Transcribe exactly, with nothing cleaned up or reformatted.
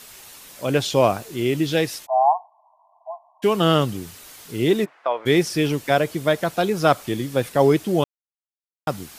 olha só, ele já está funcionando. Ele talvez seja o cara que vai catalisar, porque ele vai ficar oito anos.